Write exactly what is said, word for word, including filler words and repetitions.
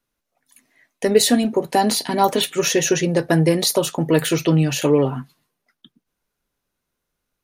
També són importants en altres processos independents dels complexos d'unió cel·lular.